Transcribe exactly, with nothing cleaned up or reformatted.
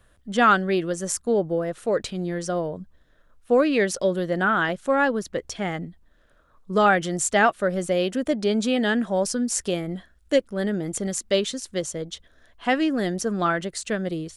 John Reed was a schoolboy of fourteen years old, four years older than I, for I was but ten. Large and stout for his age, with a dingy and unwholesome skin, thick lineaments in a spacious visage, heavy limbs and large extremities.